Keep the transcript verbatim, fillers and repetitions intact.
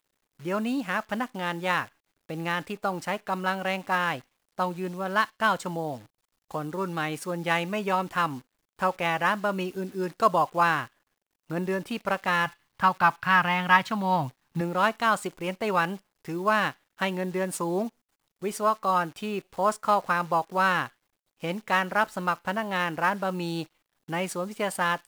เดี๋ยวนี้หาพนักงานยากเป็นงานที่ต้องใช้กำลังแรงกายต้องยืนวันละเก้าชั่วโมงคนรุ่นใหม่ส่วนใหญ่ไม่ยอมทำเท่าแก่ร้านบะหมี่อื่นๆก็บอกว่าเงินเดือนที่ประกาศเท่ากับค่าแรงรายชั่วโมงหนึ่งร้อยเก้าสิบเหรียญไต้หวันถือว่าให้เงินเดือนสูงวิศวกรที่โพสต์ข้อความบอกว่าเห็นการรับสมัครพนักงานร้านบะหมี่ในสวนวิทยาศาสตร์